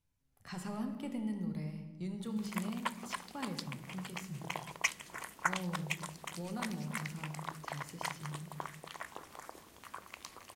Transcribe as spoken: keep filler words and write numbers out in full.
가사와 함께 듣는 노래 윤종신의 치과에서 함께 했습니다. 어우, 워낙 뭐 가사 잘 쓰시지.